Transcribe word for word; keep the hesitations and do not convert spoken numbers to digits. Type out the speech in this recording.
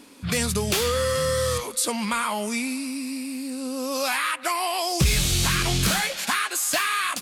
bends the world to my will. I don't if I don't pray, I decide.